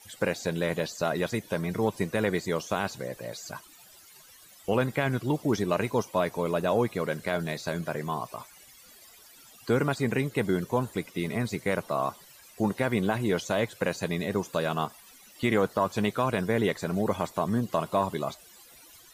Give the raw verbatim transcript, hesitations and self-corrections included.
Expressen-lehdessä ja sittemmin Ruotsin televisiossa S V T:ssä. Olen käynyt lukuisilla rikospaikoilla ja oikeudenkäynneissä ympäri maata. Törmäsin Rinkebyn konfliktiin ensi kertaa, kun kävin lähiössä Expressenin edustajana kirjoittaakseni kahden veljeksen murhasta Myntan kahvilasta.